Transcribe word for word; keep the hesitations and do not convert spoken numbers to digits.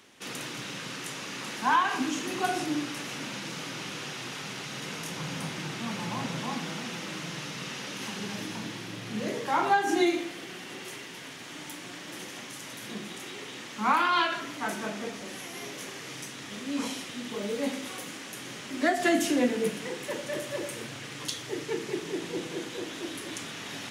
হ্যাঁ দুষ্টুমি করছি কামড়াচ্ছি হ্যাঁ কাট কাট করছে ইস কি করে রে ড্রেসটাই ছিঁড়ে নেবে